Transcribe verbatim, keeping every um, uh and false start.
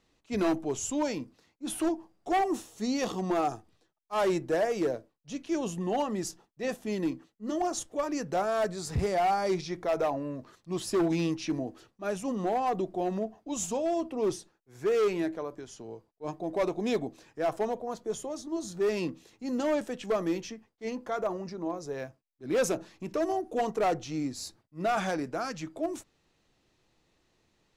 que não possuem, isso confirma a ideia de que os nomes definem não as qualidades reais de cada um no seu íntimo, mas o modo como os outros veem aquela pessoa. Concorda comigo? É a forma como as pessoas nos veem e não efetivamente quem cada um de nós é. Beleza? Então não contradiz, na realidade, com